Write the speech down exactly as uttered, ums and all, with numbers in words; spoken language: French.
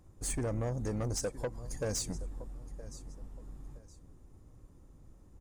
reçut la mort des mains de sa propre création.